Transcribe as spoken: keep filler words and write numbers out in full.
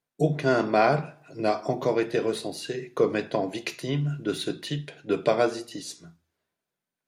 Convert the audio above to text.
Aucun mâle n'a encore été recensé comme étant victime de ce type de parasitisme.